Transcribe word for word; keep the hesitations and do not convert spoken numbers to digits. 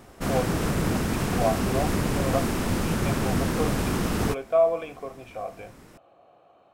ventiquattro. Allora, ci tengo quattordici piccole tavole incorniciate.